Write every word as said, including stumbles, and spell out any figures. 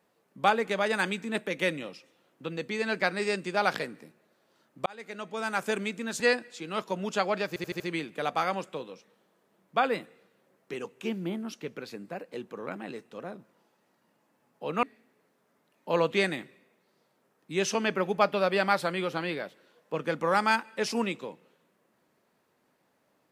Vale que vayan a mítines pequeños, donde piden el carnet de identidad a la gente. Vale que no puedan hacer mítines si no es con mucha Guardia Civil, que la pagamos todos. Vale, pero qué menos que presentar el programa electoral. ¿O no? ¿O lo tiene? Y eso me preocupa todavía más, amigos y amigas, porque el programa es único.